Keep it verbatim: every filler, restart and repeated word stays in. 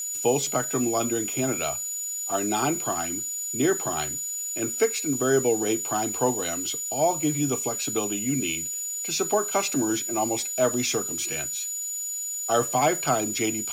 full-spectrum lender in Canada, our non-prime, near-prime, and fixed and variable rate prime programs all give you the flexibility you need to support customers in almost every circumstance. Our five-time J D